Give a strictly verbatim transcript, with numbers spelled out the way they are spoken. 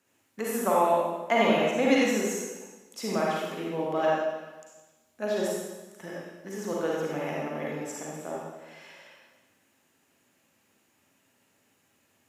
this is all, anyways, maybe this is too much for people, but that's just, the, this is what goes through my head when I'm writing this kind of stuff.